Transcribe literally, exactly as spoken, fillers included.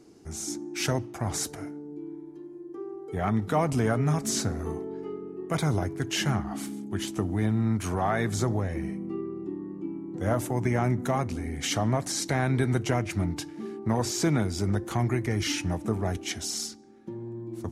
shall prosper. The ungodly are not so, but are like the chaff which the wind drives away. Therefore the ungodly shall not stand in the judgment, nor sinners in the congregation of the righteous.